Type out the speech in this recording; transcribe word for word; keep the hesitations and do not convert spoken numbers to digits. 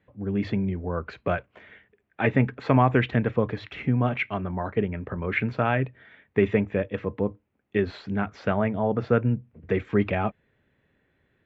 releasing new works, but I think some authors tend to focus too much on the marketing and promotion side. They think that if a book is not selling all of a sudden, they freak out.